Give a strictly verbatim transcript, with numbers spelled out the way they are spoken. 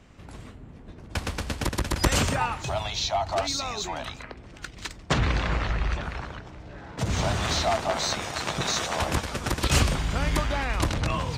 Friendly Shock R C is ready. Friendly Shock R C has been destroyed. Tango down. Oh.